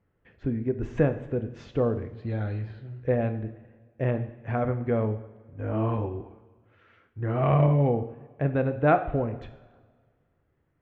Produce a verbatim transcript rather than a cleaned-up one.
So you get the sense that it's starting. Yeah. He's... And and have him go, no, no. And then at that point,